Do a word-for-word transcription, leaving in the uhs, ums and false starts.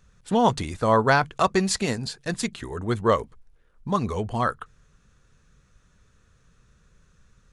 Small teeth are wrapped up in skins and secured with rope. Mungo Park.